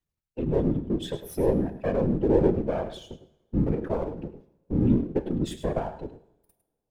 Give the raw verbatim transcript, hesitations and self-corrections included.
Il modo di pulsazione era un tuono diverso, un ricordo, un impeto disperato.